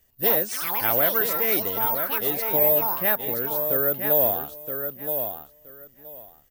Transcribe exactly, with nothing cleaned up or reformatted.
This, however stated, is called Kepler's third law.